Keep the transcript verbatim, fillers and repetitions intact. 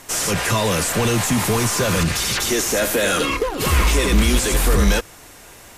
But call us one oh two point seven KISS F M. Hit music for